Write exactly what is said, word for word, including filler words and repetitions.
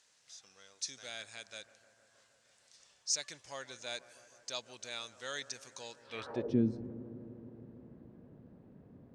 Some rails. Too bad. Had that second part of that double down, very difficult. Those ditches.